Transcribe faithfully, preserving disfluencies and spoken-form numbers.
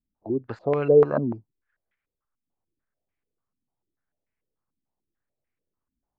موجود بس هو قليل أوي.